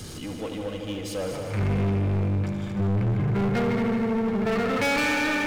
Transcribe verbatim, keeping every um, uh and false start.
you, what you want to hear. So